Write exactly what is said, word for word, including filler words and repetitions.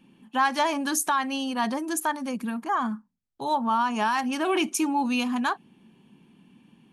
राजा हिंदुस्तानी, राजा हिंदुस्तानी देख रहे हो क्या? ओ वाह यार, ये तो बड़ी अच्छी मूवी है है ना?